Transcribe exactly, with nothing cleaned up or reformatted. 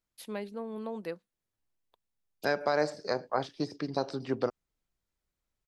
mas não, não deu. É, parece. É, acho que se pintar tudo de branco.